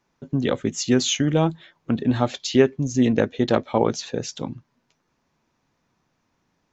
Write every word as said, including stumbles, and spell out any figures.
die Offiziersschüler und inhaftierten sie in der Peter-Pauls-Festung.